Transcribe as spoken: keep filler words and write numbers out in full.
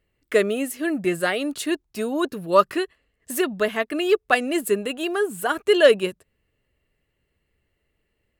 قمیضہ ہنٛد ڈیزاین چھ تیوٗت ووکھٕ ز بہٕ ہیٚکہٕ نہٕ یہ پننہ زندگی منٛز زانٛہہ تہ لٲگتھ۔